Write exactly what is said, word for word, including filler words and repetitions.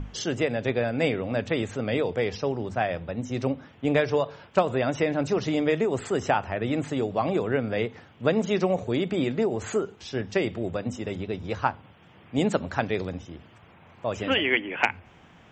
事件的这个内容呢，这一次没有被收录在文集中。应该说，赵紫阳先生就是因为六四下台的，因此有网友认为文集中回避六四是这部文集的一个遗憾。您怎么看这个问题，鲍先生？是一个遗憾。